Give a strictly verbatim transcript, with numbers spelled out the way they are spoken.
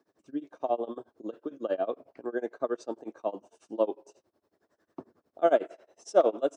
three-column liquid layout, and we're going to cover something called float. All right, so let's